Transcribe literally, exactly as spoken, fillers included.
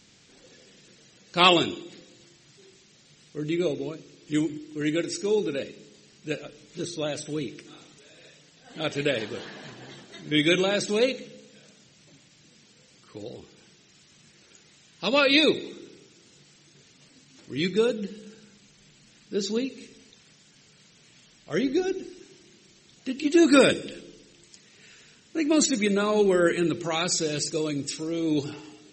Colin, where'd you go, boy? You were you good at school today? This last week? Not today, but were you good last week? Cool. How about you? Were you good this week? Are you good? Did you do good? I think most of you know we're in the process going through